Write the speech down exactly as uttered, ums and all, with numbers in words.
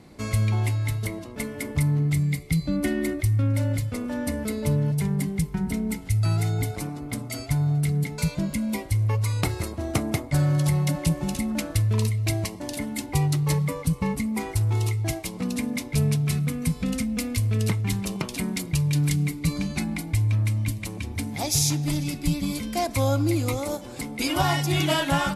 Ṣibiribiri kẹ́bọ̀ mi o, bí wàá jí lọ́lọ́.